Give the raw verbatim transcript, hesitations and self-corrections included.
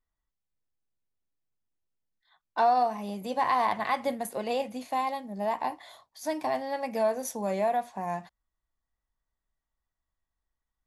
اه، هي دي بقى انا قد المسؤوليه دي فعلا ولا لا؟ خصوصا كمان ان انا متجوزه صغيره.